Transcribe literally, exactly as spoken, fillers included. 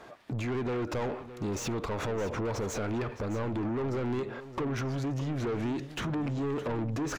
durer dans le temps et ainsi votre enfant va pouvoir s'en servir pendant de longues années. Comme je vous ai dit, vous avez tous les liens en description.